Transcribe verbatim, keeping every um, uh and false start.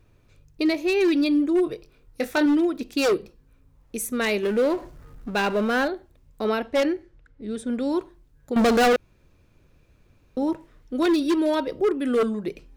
ina heewi ñenduɓe e fannuuji kewɗi Ismaïla Lo Baba Mal Omar Pène Youssou Ndour Coumba Gawlo ngoni yimoɓe ɓurɓe lollude